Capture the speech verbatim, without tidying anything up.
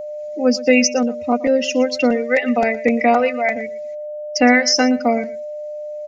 was based on a popular short story written by Bengali writer Tara Sankar.